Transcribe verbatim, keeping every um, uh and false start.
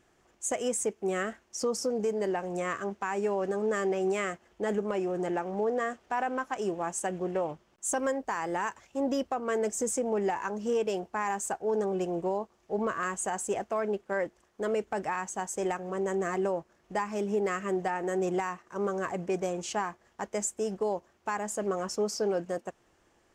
Sa isip niya, susundin na lang niya ang payo ng nanay niya na lumayo na lang muna para makaiwas sa gulo. Samantala, hindi pa man nagsisimula ang hearing para sa unang linggo, umaasa si Attorney Kurt na may pag-asa silang mananalo dahil hinahanda na nila ang mga ebidensya at testigo para sa mga susunod na